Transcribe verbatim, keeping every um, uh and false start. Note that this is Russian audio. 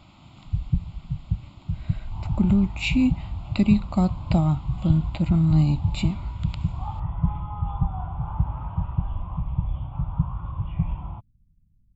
включи три кота в интернете.